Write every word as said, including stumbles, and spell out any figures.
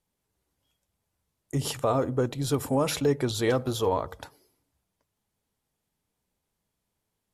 Ich war über diese Vorschläge sehr besorgt.